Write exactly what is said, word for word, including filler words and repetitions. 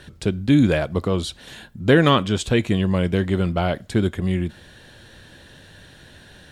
to do that, because they're not just taking your money, they're giving back to the community.